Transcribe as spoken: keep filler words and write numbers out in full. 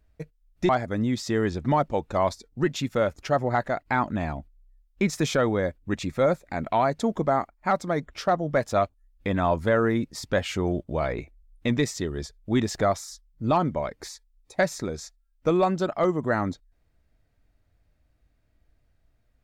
I have a new series of my podcast, Richie Firth Travel Hacker, out now. It's the show where Richie Firth and I talk about how to make travel better in our very special way. In this series, we discuss Lime bikes, Teslas, the London Overground,